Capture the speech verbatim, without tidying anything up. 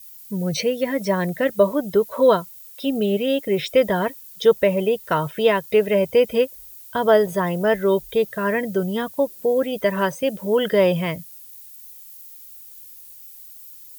मुझे यह जानकर बहुत दुख हुआ कि मेरे एक रिश्तेदार जो पहले काफी एक्टिव रहते थे, अब अल्जाइमर रोग के कारण दुनिया को पूरी तरह से भूल गए हैं।